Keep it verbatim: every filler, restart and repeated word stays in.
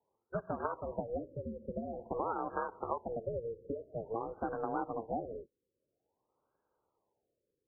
Just so happens that yesterday and today and tomorrow have to open the doors just as long as I'm in the level of waves.